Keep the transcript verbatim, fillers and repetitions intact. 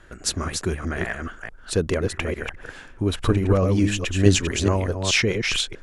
"Smells good, ma'am," said the undertaker, who was pretty well used to misery in all its shapes.